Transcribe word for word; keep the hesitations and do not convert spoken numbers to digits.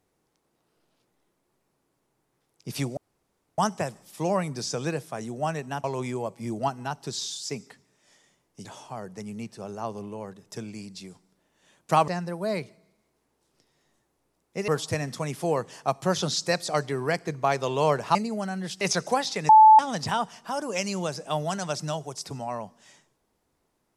If you want that flooring to solidify, you want it not to follow you up, you want not to sink in your heart, then you need to allow the Lord to lead you. Proverbs stand their way. In verse ten and twenty-four, a person's steps are directed by the Lord. How anyone understand? It's a question, it's a challenge. How, how do any of us, one of us know what's tomorrow?